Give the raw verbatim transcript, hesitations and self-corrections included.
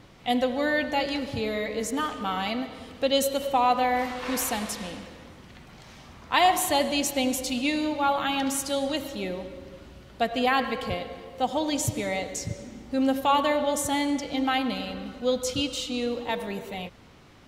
And the word that you hear is not mine, but is the Father who sent me. I have said these things to you while I am still with you, but the Advocate, the Holy Spirit, whom the Father will send in my name, will teach you everything